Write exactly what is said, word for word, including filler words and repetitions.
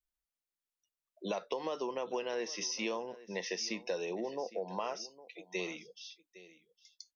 La toma de una buena decisión necesita de uno o más criterios.